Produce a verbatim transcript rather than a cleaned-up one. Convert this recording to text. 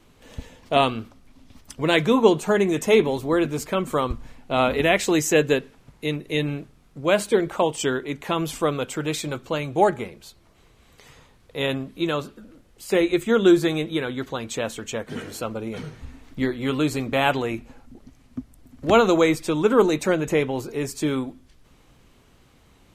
Um, when I Googled turning the tables, where did this come from? Uh, it actually said that in, in Western culture, it comes from a tradition of playing board games. And, you know, say if you're losing, and you know, you're playing chess or checkers with somebody and you're you're losing badly, one of the ways to literally turn the tables is to